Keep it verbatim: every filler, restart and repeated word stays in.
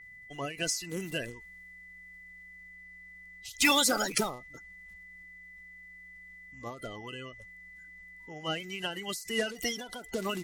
お前が死ぬんだよ。卑怯じゃないか。まだ俺は、お前に何もしてやれていなかったのに。